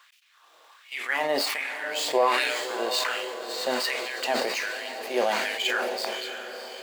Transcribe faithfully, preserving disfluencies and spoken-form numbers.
He ran his fingers slowly over the sides, sensing their temperature and feeling their surfaces.